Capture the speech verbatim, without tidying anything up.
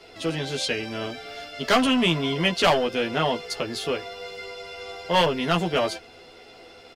究竟是谁呢？你刚就是你里面叫我的，你那种沉睡。哦，你那副表情。